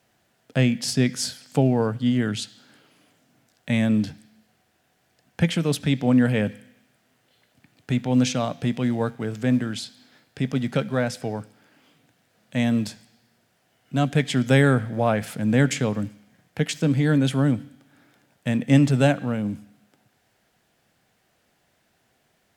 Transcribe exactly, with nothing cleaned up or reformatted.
eight, six, four years. And picture those people in your head. People in the shop, people you work with, vendors, people you cut grass for. And now picture their wife and their children. Picture them here in this room. And into that room,